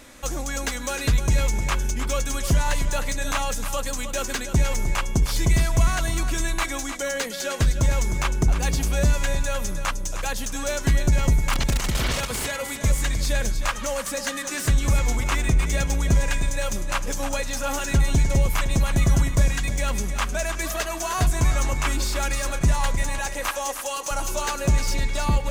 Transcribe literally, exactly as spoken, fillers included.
We don't get money together. You go through a trial, you ducking the laws, and fucking we ducking together. She getting wild and you kill a nigga, we bury and shovel together. I got you forever and ever. I got you through every endeavor. Never settle, we get to the cheddar. No intention to dissing you ever. We did it together, we better than ever. If a wage is a hundred, then you throw a fifty, my nigga, we better together. Let a bitch for the walls in it. I'm a beast, shawty, I'm a dog in it. I can't fall for it, but I fall in it. She a dog.